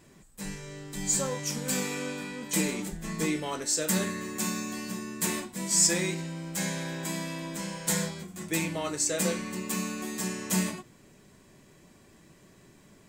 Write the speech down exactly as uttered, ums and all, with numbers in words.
So true. G, B minor seven, C, B minor seven,